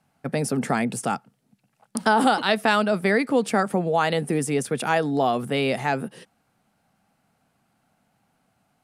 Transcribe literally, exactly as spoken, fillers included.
so I'm trying to stop. Uh, I found a very cool chart from Wine Enthusiast, which I love. They have